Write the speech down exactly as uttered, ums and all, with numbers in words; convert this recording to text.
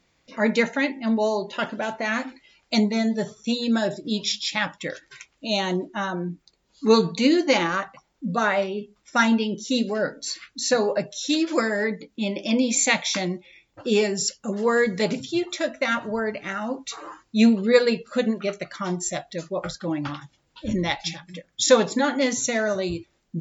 are different, and we'll talk about that. And then the theme of each chapter. And um, we'll do that by finding keywords. So a keyword in any section is a word that if you took that word out, you really couldn't get the concept of what was going on in that chapter. So it's not necessarily